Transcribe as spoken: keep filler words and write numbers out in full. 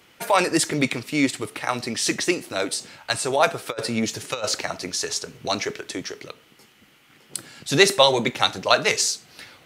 I find that this can be confused with counting sixteenth notes, and so I prefer to use the first counting system, one triplet, two triplet. So this bar will be counted like this.